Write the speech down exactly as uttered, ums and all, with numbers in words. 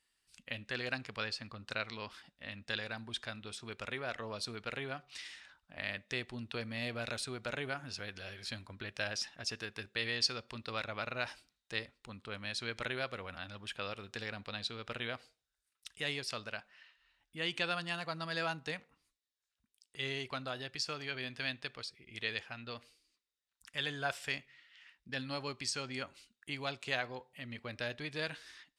en Telegram, que podéis encontrarlo en Telegram buscando sube para arriba, arroba sube para arriba, eh, t.me barra sube para arriba. La dirección completa es https dos punto barra barra t.me sube para arriba, pero bueno, en el buscador de Telegram ponéis sube para arriba y ahí os saldrá. Y ahí cada mañana cuando me levante y eh, cuando haya episodio, evidentemente, pues iré dejando el enlace del nuevo episodio, igual que hago en mi cuenta de Twitter,